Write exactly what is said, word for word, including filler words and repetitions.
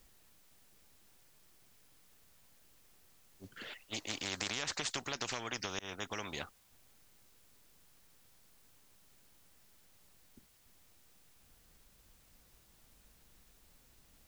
¿Y, y- y dirías que es tu plato favorito de, de Colombia?